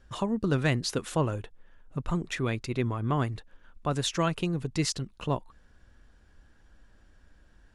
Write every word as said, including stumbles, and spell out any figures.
Horrible events that followed are punctuated in my mind by the striking of a distant clock.